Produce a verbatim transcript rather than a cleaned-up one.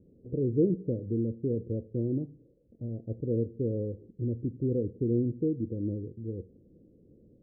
presenza della sua persona eh, attraverso una pittura eccellente di Bernardo